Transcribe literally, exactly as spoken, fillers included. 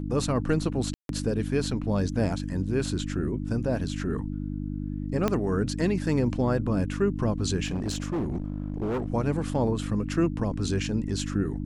Thus our principle states that if this implies that, and this is true, then that is true. In other words, anything implied by a true proposition is true, or whatever follows from a true proposition is true.